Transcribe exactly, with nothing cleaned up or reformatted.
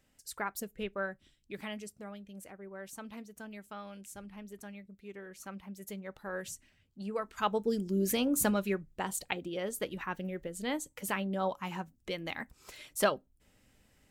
scraps of paper. You're kind of just throwing things everywhere. Sometimes it's on your phone. Sometimes it's on your computer. Sometimes it's in your purse. You are probably losing some of your best ideas that you have in your business, because I know I have been there. So